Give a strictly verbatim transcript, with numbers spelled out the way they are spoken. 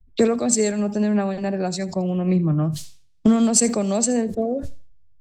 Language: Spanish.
Yo lo considero no tener una buena relación con uno mismo, ¿no? Uno no se conoce del todo